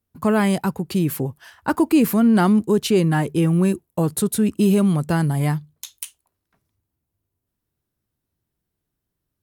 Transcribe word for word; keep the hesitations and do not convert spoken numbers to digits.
kọrọ anyị akụkọ ifo. Akụkọ ifo nna m ochie na-enwe ọtụtụ ihe mmụta na ya.